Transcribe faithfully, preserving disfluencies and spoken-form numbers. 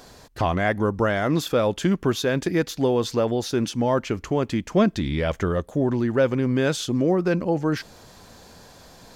ConAgra Brands fell two percent to its lowest level since March of twenty twenty after a quarterly revenue miss more than over